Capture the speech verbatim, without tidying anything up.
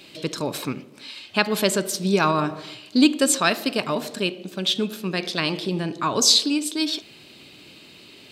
betroffen. Herr Professor Zwiauer, liegt das häufige Auftreten von Schnupfen bei Kleinkindern ausschließlich